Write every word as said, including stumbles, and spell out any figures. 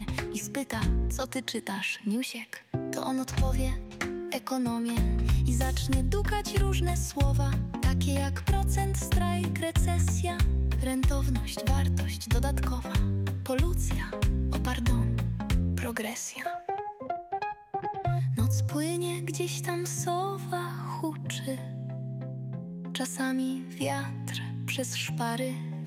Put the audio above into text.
i spyta, co ty czytasz, newsiek? To on odpowie, ekonomię, i zacznie dukać różne słowa, takie jak procent, strajk, recesja, rentowność, wartość dodatkowa, polucja, o pardon, progresja. Noc płynie, gdzieś tam sowa huczy, czasami wiatr przez szpary